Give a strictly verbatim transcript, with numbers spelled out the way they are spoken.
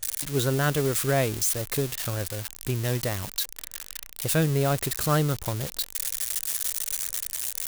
It was a ladder of rays. There could, however, be no doubt. If only I could climb upon it.